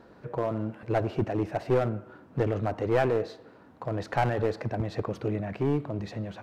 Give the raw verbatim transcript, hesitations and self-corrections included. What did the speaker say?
con la digitalización de los materiales, con escáneres que también se construyen aquí, con diseños